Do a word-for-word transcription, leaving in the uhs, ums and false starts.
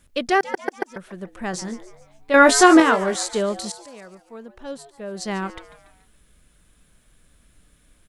It doesn't matter for the present. There are some hours still to spare before the post goes out.